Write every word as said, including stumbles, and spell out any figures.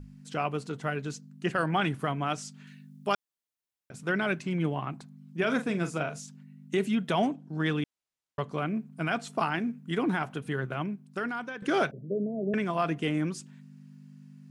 job is to try to just get our money from us. But they're not a team you want. The other thing is this. If you don't really Brooklyn, and that's fine. You don't have to fear them. They're not that good. They're not winning a lot of games.